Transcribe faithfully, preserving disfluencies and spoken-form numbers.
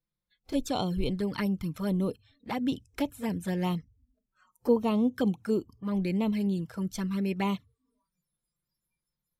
thuê trọ ở huyện Đông Anh, thành phố Hà Nội đã bị cắt giảm giờ làm. Cố gắng cầm cự mong đến năm hai nghìn không trăm hai mươi ba.